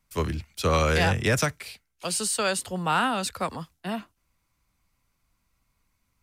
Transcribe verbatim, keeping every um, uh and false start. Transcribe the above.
for vildt. Så øh, ja. ja, tak. Og så så jeg Stromare også kommer. Ja.